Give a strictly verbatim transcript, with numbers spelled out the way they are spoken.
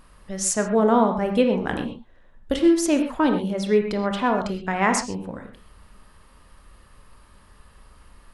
have won all by giving money, but who save Quiney has reaped immortality by asking for it?